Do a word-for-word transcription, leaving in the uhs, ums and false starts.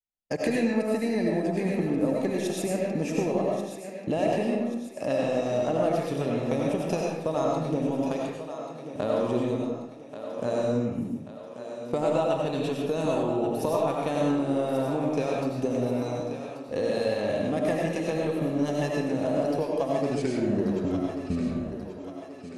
كل الممثلين الموجودين في ال- أو كل الشخصيات مشهورة، لكن آه أنا ما شفت الفيلم، فلما شفته طلع جدا مضحك آه وجميل. آم، فهذا آخر فيلم شفته، وبصراحة كان آه، ممتع جدا، لأن آه، ما كان في تكلف من ناحية إن أنا أتوقع مثل شيء.